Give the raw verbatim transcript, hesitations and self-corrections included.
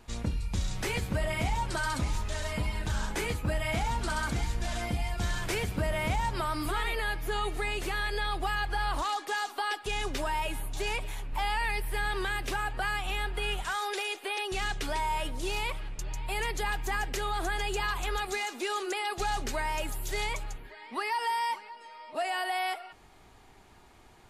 Bitch better have my, bitch better have my, bitch better have my money. Up to Rihanna while the whole club fucking wasted. Every time I drop, I am the only thing y'all playing. In a drop top, do a hundred, y'all in my rearview mirror racing. Where y'all at? Where y'all at?